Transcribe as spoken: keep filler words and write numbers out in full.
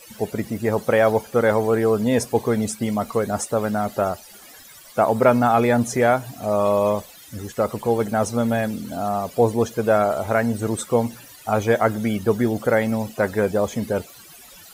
popri tých jeho prejavoch, ktoré hovoril, nie je spokojný s tým, ako je nastavená tá, tá obranná aliancia, uh, už to akokoľvek nazveme, uh, pozdĺž teda hraníc s Ruskom, a že ak by dobil Ukrajinu, tak ďalším ter-